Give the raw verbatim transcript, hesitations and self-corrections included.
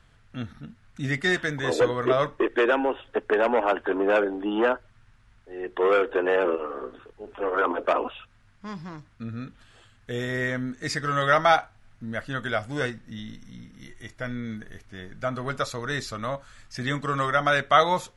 Uh-huh. ¿Y de qué depende bueno, eso, gobernador? Esperamos, esperamos al terminar el día eh, poder tener un programa de pagos. Uh-huh. Uh-huh. Eh, ese cronograma, me imagino que las dudas y, y, y están este, dando vueltas sobre eso, ¿no? ¿Sería un cronograma de pagos